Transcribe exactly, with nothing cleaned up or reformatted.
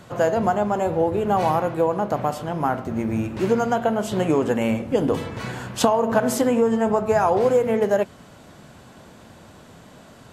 ಇದೆ, ಮನೆ ಮನೆಗೆ ಹೋಗಿ ನಾವು ಆರೋಗ್ಯವನ್ನು ತಪಾಸಣೆ ಮಾಡ್ತಿದ್ದೀವಿ, ಇದು ನನ್ನ ಕನಸಿನ ಯೋಜನೆ ಎಂದು. ಸೊ ಅವ್ರ ಕನಸಿನ ಯೋಜನೆ ಬಗ್ಗೆ ಅವ್ರೇನು ಹೇಳಿದ್ದಾರೆ